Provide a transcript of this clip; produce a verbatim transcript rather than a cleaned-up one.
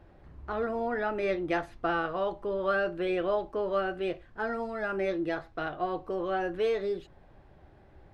Allons la mère Gaspard, encore un verre, encore un verre. Allons la mère Gaspard, encore un verre.